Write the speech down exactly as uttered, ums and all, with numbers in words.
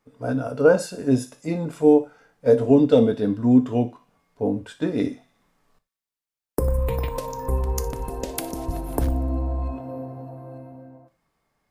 Meine Adresse ist info at runter mit dem Blutdruck punkt de.